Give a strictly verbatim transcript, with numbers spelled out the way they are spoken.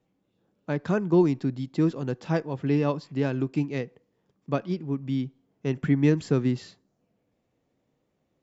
I can't go into details on the type of layouts they are looking at but it would be an premium service